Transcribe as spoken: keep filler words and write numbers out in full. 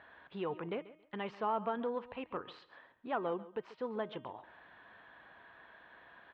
He opened it, and I saw a bundle of papers, yellowed but still legible.